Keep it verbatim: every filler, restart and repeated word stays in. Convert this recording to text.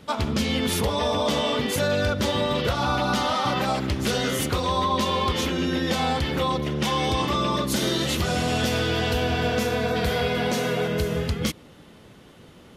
Nim słońce po dachach zeskoczy jak kot o nocy śmie.